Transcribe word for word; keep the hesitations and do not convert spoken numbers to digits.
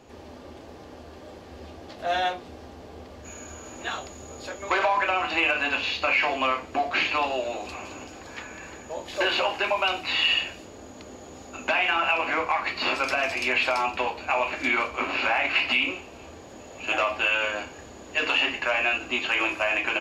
Uh, nou, wat zeg ik nog? Goedemorgen dames en heren, dit is station uh, Boxtel. Het is op dit moment bijna elf uur acht. We blijven hier staan tot elf uur vijftien. Zodat de uh, intercitytreinen en de dienstregelingtreinen kunnen